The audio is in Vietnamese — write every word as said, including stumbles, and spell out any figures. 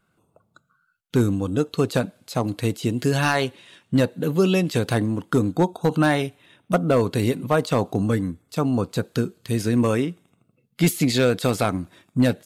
Từ một nước thua trận trong Thế chiến thứ hai, Nhật đã vươn lên trở thành một cường quốc hôm nay, bắt đầu thể hiện vai trò của mình trong một trật tự thế giới mới. Kissinger cho rằng Nhật